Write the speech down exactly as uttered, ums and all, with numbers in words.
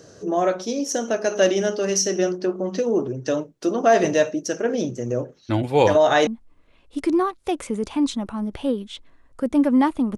moro aqui em Santa Catarina, tô recebendo teu conteúdo, então tu não vai vender a pizza para mim, entendeu? Não vou. Então, aí... He could not fix his attention upon the page, could think of nothing but